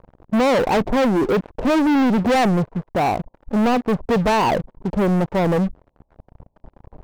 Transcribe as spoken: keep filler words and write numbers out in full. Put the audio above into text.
"No, I tell you, it's till we meet again, Missus Starr, and not just good-bye," returned the foreman.